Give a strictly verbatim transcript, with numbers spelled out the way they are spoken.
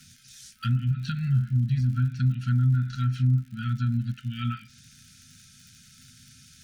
An Orten, wo diese Welten aufeinandertreffen, werden Rituale